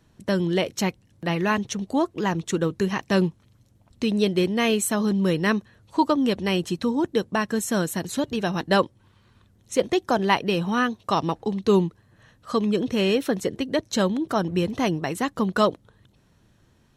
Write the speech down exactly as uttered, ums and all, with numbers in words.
tầng Lệ Trạch, Đài Loan, Trung Quốc làm chủ đầu tư hạ tầng. Tuy nhiên đến nay, sau hơn mười năm, khu công nghiệp này chỉ thu hút được ba cơ sở sản xuất đi vào hoạt động. Diện tích còn lại để hoang, cỏ mọc um tùm. Không những thế, phần diện tích đất trống còn biến thành bãi rác công cộng.